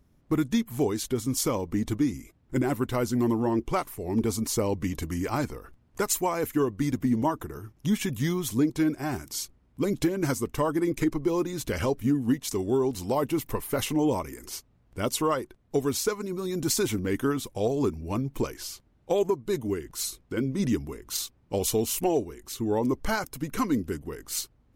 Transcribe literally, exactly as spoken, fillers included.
But a deep voice doesn't sell B two B, and advertising on the wrong platform doesn't sell B two B either. That's why if you're a B two B marketer, you should use LinkedIn ads. LinkedIn has the targeting capabilities to help you reach the world's largest professional audience. That's right. Over seventy million decision makers all in one place. All the big wigs, then medium wigs. Also small wigs who are on the path to becoming big wigs.